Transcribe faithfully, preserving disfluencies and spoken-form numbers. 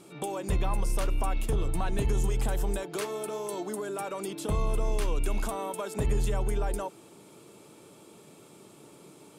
Boy, nigga, I'm a certified killer. My niggas, we came from that gutter. We relied on each other. Them Converse niggas, yeah, we like no